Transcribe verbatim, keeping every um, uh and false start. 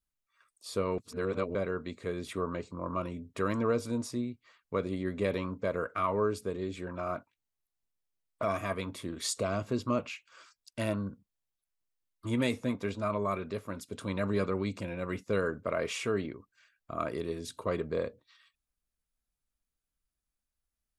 So they're the better because you're making more money during the residency, whether you're getting better hours, that is, you're not uh, having to staff as much. And you may think there's not a lot of difference between every other weekend and every third, but I assure you uh, it is quite a bit.